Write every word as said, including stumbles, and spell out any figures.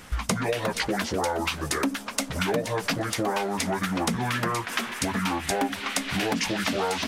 We all have twenty-four hours in a day. We all have twenty-four hours, whether you're a millionaire, whether you're a bum, you all have twenty-four hours